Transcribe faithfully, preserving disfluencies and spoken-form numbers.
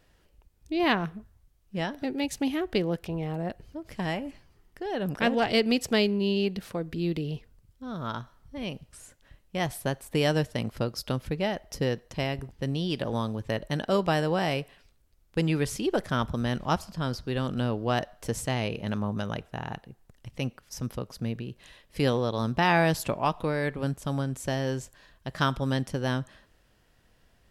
Yeah. Yeah? It makes me happy looking at it. Okay. Good. I'm glad. I, it meets my need for beauty. Ah, thanks. Yes, that's the other thing, folks. Don't forget to tag the need along with it. And oh, by the way, when you receive a compliment, oftentimes we don't know what to say in a moment like that. I think some folks maybe feel a little embarrassed or awkward when someone says a compliment to them.